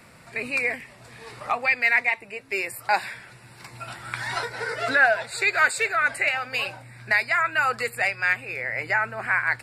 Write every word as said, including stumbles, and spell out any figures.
here. Oh, wait a minute. I got to get this. Uh, look, she gonna, she gonna tell me. Now, y'all know this ain't my hair. And y'all know how I